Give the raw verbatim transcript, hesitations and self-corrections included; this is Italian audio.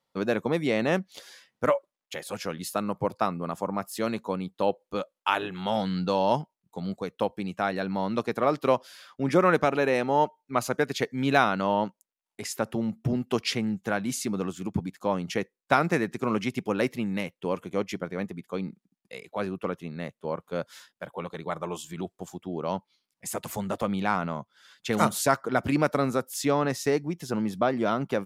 vedere come viene, però cioè, socio, gli stanno portando una formazione con i top al mondo, comunque top in Italia al mondo, che tra l'altro un giorno ne parleremo, ma sappiate, cioè, Milano è stato un punto centralissimo dello sviluppo Bitcoin, cioè tante delle tecnologie tipo Lightning Network, che oggi praticamente Bitcoin è quasi tutto Lightning Network per quello che riguarda lo sviluppo futuro, è stato fondato a Milano, cioè ah. un sacco, la prima transazione Segwit, se non mi sbaglio, è anche